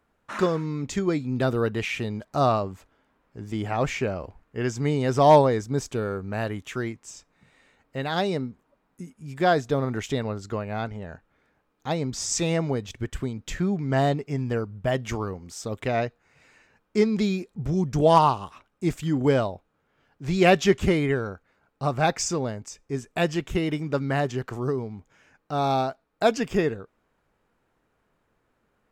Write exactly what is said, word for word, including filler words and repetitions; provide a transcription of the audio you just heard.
Welcome to another edition of The House Show. It is me, as always, Mister Matty Treats. And I am, you guys don't understand what is going on here. I am sandwiched between two men in their bedrooms, okay? In the boudoir, if you will. The educator of excellence is educating the magic room. Uh, educator,